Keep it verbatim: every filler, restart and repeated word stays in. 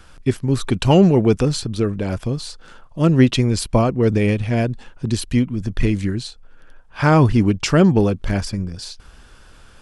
If Mousqueton were with us, observed Athos, on reaching the spot where they had had a dispute with the paviers, how he would tremble at passing this!